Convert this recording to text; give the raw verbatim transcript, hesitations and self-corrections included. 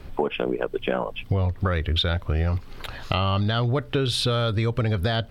fortunately, we have the challenge. Well, right, exactly, yeah. Um, now, what does uh, the opening of that